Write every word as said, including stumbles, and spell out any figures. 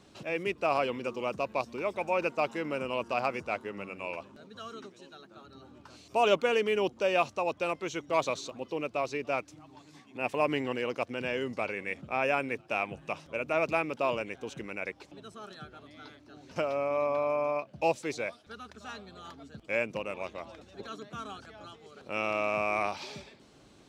Ei mitään haju, mitä tulee tapahtua. Joko voitetaan kymmenen nolla tai hävitään kymmenen nolla. Mitä odotuksia tällä kaudella? Paljon peliminuutteja, tavoitteena pysyä kasassa, mutta tunnetaan siitä, että nämä Flamingon ilkat menee ympäri, niin ää jännittää, mutta vedetään hyvät lämmöt alle, niin tuskin menee rikki. Mitä sarjaa katsot tällä hetkellä? Öö, Office. Vetatko sängyn aamuisen? En todellakaan. Mikä on sun karaoke-bravuuri? Öö,